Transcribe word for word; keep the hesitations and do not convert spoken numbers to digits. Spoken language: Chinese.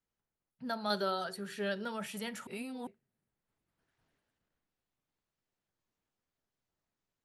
那么的，就是那么时间充裕。因为